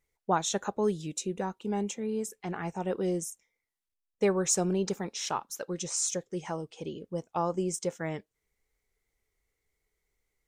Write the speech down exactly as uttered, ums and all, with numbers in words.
watched a couple YouTube documentaries, and I thought it was, there were so many different shops that were just strictly Hello Kitty with all these different